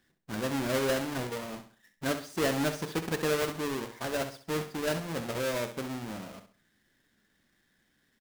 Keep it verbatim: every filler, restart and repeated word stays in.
عجبني أوي يعني. هو نفس يعني نفس الفكرة كده برضو، حاجة سبورتي يعني، ولا هو فيلم